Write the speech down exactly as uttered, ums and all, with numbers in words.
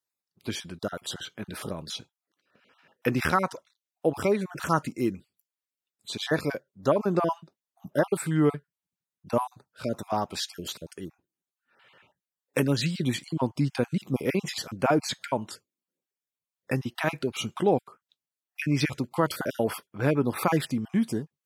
tussen de Duitsers en de Fransen. En die gaat, op een gegeven moment gaat die in. Ze zeggen, dan en dan, om elf uur, dan gaat de wapenstilstand in. En dan zie je dus iemand die het daar niet mee eens is aan de Duitse kant. En die kijkt op zijn klok. En die zegt om kwart voor elf, we hebben nog vijftien minuten.